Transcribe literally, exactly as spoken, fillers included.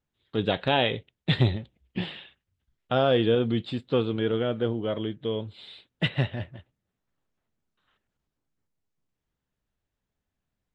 pues ya cae. Ay, ya es muy chistoso, me dieron ganas de jugarlo y todo.